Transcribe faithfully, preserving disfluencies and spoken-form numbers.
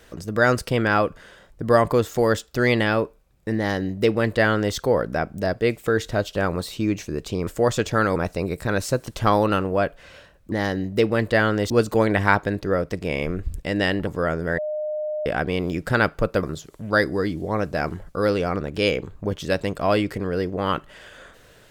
The Browns came out, the Broncos forced three and out, and then they went down and they scored. That that big first touchdown was huge for the team. Forced a turnover, I think. It kind of set the tone on what then they went down and they was going to happen throughout the game. And then over on the very I mean, you kind of put them right where you wanted them early on in the game, which is, I think, all you can really want.